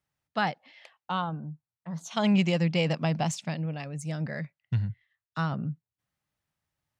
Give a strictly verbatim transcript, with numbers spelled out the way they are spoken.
But, um, I was telling you the other day that my best friend when I was younger, Mhm. um